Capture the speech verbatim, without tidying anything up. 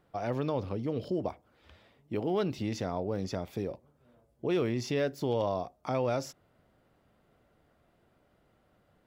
Evernote 和用户吧。有个问题想要问一下 Phil， 我有一些做 iOS